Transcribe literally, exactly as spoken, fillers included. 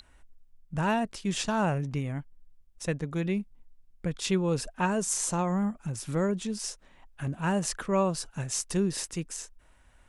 "That you shall, dear," said the goody, but she was as sour as verjuice and as cross as two sticks.